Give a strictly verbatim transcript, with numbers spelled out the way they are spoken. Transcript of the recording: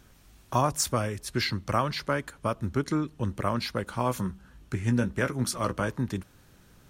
A zwei zwischen Braunschweig-Watenbüttel und Braunschweig Hafen behindern Bergungsarbeiten den